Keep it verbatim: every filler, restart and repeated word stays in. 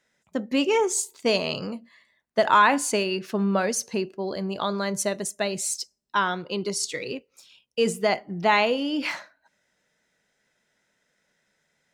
The biggest thing that I see for most people in the online service-based um, industry is that they